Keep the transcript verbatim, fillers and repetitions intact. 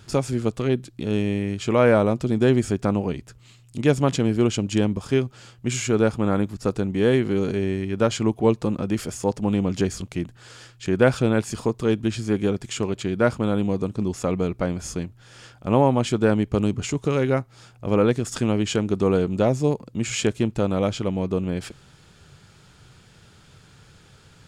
קבוצה סביב הטרייד שלא היה על אנטוני דייביס הייתה נוראית. הגיע הזמן שהם הביאו לשם ג'י אם בכיר, מישהו שיודע איך מנהלים קבוצת אן בי איי, וידע שלוק וולטון עדיף עשרות מונים על ג'ייסון קיד, שידע איך לנהל שיחות טרייד בלי שזה יגיע לתקשורת, שידע איך מנהלים מועדון כדורסל ב-אלפיים ועשרים. אני לא ממש יודע מי פנוי בשוק כרגע, אבל הלקרס צריכים להביא שם גדול לעמדה הזו, מישהו שיקים את ההנהלה של המועדון מאפס.